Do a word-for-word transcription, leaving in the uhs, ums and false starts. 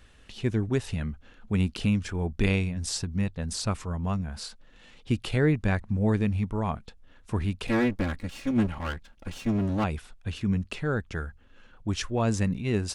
hither with him when he came to obey and submit and suffer among us. He carried back more than he brought, for he carried back a human heart, a human life, a human character, which was and is